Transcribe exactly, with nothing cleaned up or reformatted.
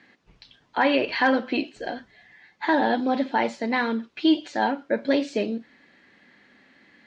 I ate hella pizza. Hella modifies the noun "pizza", replacing